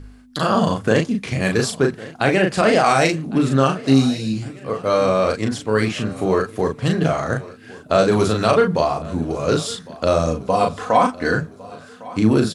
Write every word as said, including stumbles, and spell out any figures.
Oh, thank you, Candace. But I got to tell you, I was not the uh, inspiration for for Pindar. Uh, there was another Bob who was uh, Bob Proctor. He was